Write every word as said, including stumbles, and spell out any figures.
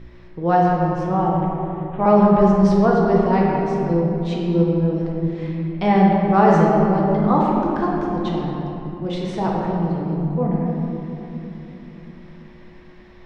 The wise woman sobbed, for all her business was with Agnes, though she little knew it, and, rising, went and offered the cup to the child, where she sat with her knitting in a corner.